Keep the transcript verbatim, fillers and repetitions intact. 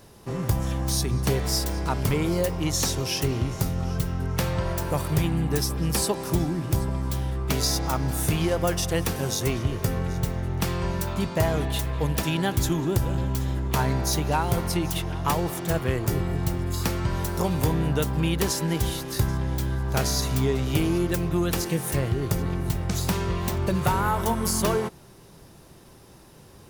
Sind jetzt am Meer ist so schön, doch mindestens so cool ist am Vierwaldstätter See. Die Berg und die Natur, einzigartig auf der Welt. Drum wundert mich das nicht, dass hier jedem gut gefällt. Denn warum soll